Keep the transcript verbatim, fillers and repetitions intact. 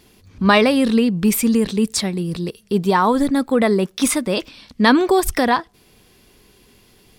ಮಳೆ ಇರಲಿ, ಬಿಸಿಲಿರಲಿ, ಚಳಿ ಇರಲಿ, ಇದ್ಯಾವುದನ್ನು ಕೂಡ ಲೆಕ್ಕಿಸದೆ ನಮಗೋಸ್ಕರ